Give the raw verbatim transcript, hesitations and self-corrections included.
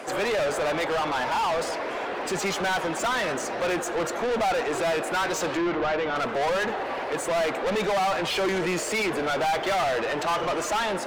videos that I make around my house to teach math and science, but it's what's cool about it is that it's not just a dude writing on a board. It's like, let me go out and show you these seeds in my backyard and talk about the science